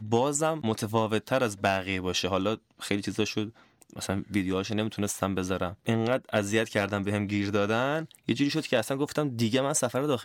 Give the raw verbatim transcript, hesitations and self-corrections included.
بازم متفاوت تر از بقیه باشه. حالا خیلی چیزا شد مثلا ویدیوهاشو نمیتونستم بذارم، اینقدر اذیت کردم بهم گیر دادن، یه جوری شد که اصلا گفتم دیگه من سفر داخل